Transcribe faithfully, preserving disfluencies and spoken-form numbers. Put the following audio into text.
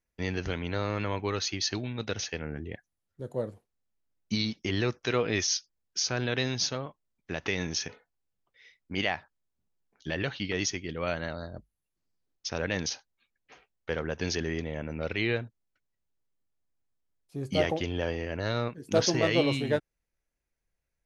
Teniente terminó, no me acuerdo si segundo o tercero en realidad. De acuerdo. Y el otro es San Lorenzo Platense. Mirá, la lógica dice que lo va a ganar San Lorenzo, pero Platense le viene ganando a River. Sí, ¿Y está, a quién le había ganado? Está No sé, tumbando a los ahí gigantes.